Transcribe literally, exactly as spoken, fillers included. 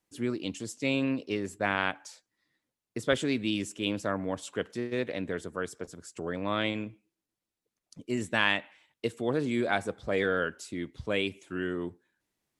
What's really interesting is that, especially these games that are more scripted and there's a very specific storyline, is that it forces you as a player to play through